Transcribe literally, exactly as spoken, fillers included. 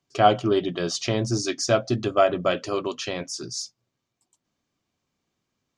calculated as chances accepted divided by total chances.